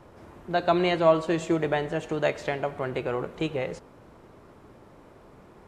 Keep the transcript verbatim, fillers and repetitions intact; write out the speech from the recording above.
The company has also issued debentures to the extent of twenty crore. ठीक है.